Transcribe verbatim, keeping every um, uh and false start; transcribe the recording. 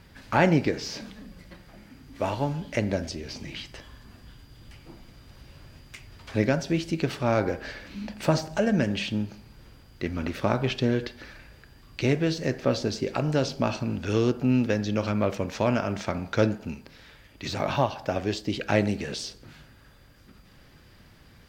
einiges. Warum ändern Sie es nicht? Eine ganz wichtige Frage. Fast alle Menschen, denen man die Frage stellt, gäbe es etwas, das sie anders machen würden, wenn sie noch einmal von vorne anfangen könnten? Die sagen, ach, da wüsste ich einiges.